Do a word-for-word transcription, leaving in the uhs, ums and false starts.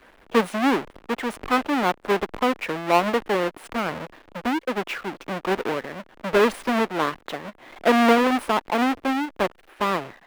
His youth, which was packing up for departure long before its time, beat a retreat in good order, bursting with laughter, and no one saw anything but fire